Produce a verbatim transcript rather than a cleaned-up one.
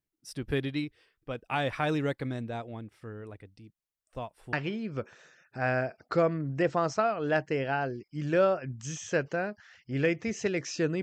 stupidity. But I highly recommend that one for like a deep, thoughtful. Arrive euh, comme défenseur latéral. Il a dix-sept ans. Il a été sélectionné